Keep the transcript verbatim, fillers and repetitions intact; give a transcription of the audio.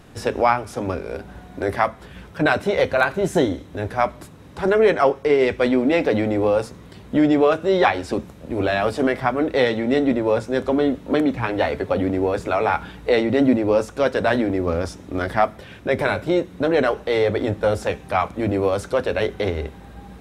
เซตว่างเสมอนะครับขณะที่เอกลักษณ์ที่สี่นะครับถ้านักเรียนเอา A ไปยูเนียนกับ Universe Universe นี่ใหญ่สุดอยู่แล้วใช่ไหมครับเพราะ A Union Universe เนี่ยก็ไม่ไม่มีทางใหญ่ไปกว่า Universe แล้วล่ะ A Union Universe ก็จะได้ Universe นะครับในขณะที่นักเรียนเอา A ไป intersect กับ Universe ก็จะได้ A